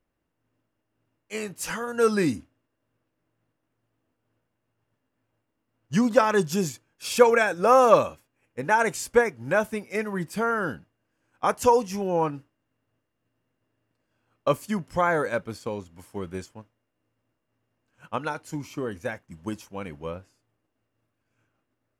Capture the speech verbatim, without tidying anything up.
internally. You got to just show that love and not expect nothing in return. I told you on a few prior episodes before this one. I'm not too sure exactly which one it was.